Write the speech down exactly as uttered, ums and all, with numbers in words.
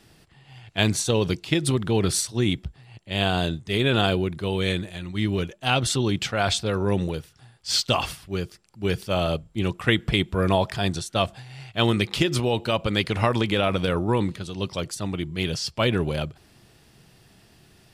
And so the kids would go to sleep, and Dana and I would go in, and we would absolutely trash their room with stuff, with with uh, you know, crepe paper and all kinds of stuff. And when the kids woke up and they could hardly get out of their room because it looked like somebody made a spider web,